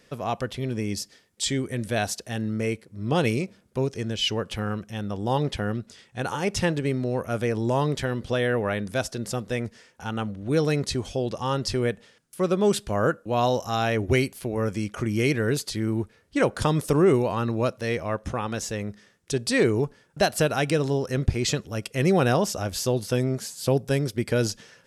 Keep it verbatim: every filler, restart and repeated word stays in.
of opportunities to invest and make money, both in the short term and the long term. And I tend to be more of a long-term player where I invest in something and I'm willing to hold on to it for the most part while I wait for the creators to, you know, come through on what they are promising to do. That said, I get a little impatient like anyone else. I've sold things, sold things because